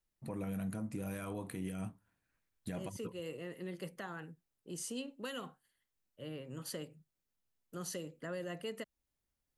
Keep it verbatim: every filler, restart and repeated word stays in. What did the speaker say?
por la gran cantidad de agua que ya, ya Eh, sí, pasó. que en, en el que estaban. Y sí, bueno, eh, no sé, no sé, la verdad que